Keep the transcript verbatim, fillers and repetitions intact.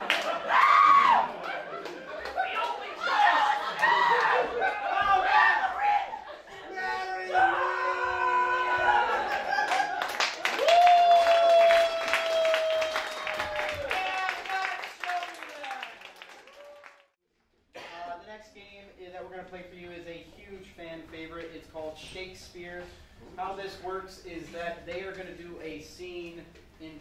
Shakespeare. How this works is that they are going to do a scene in